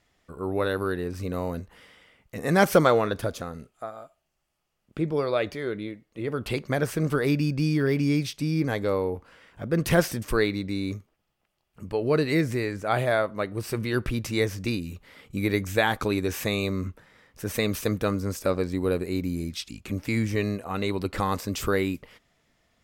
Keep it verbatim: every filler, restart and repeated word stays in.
or whatever it is, you know, and, and, and that's something I wanted to touch on. Uh, people are like, dude, you, do you ever take medicine for A D D or A D H D? And I go, I've been tested for A D D, but what it is, is I have, like, with severe P T S D, you get exactly the same, it's the same symptoms and stuff as you would have A D H D. Confusion, unable to concentrate,